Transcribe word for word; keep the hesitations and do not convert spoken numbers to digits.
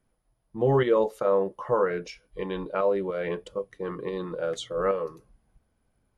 Muriel found Courage in an alleyway and took him in as her own.